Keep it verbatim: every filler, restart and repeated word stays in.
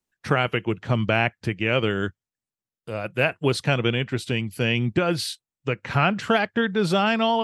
traffic would come back together. Uh, that was kind of an interesting thing. Does the contractor design all